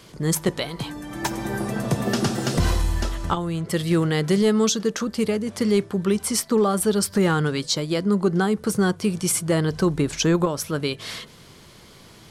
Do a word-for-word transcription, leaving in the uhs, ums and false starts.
na stepeni. A u intervju nedelje možete čuti reditelja i publicistu Lazara Stojanovića, jednog od najpoznatijih disidenata u bivšoj Jugoslaviji.